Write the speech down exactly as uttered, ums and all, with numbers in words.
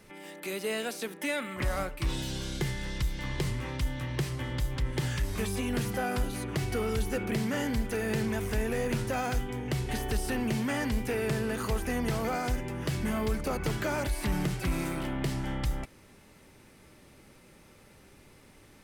Que llega septiembre aquí, que si no estás todo es deprimente. Me hace levitar que estés en mi mente, lejos de mi hogar. Me ha vuelto a tocar sentir